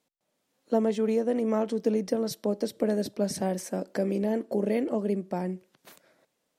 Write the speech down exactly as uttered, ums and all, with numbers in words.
La majoria d'animals utilitzen les potes per a desplaçar-se, caminant, corrent o grimpant.